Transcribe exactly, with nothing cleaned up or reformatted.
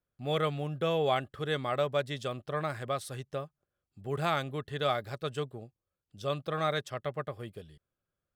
ମୋର ମୁଣ୍ଡ ଓ ଆଣ୍ଠୁରେ ମାଡ଼ ବାଜି ଯନ୍ତ୍ରଣା ହେବା ସହିତ ବୁଢ଼ା ଆଙ୍ଗୁଠିର ଆଘାତ ଯୋଗୁଁ ଯନ୍ତ୍ରଣାରେ ଛଟପଟ ହୋଇଗଲି ।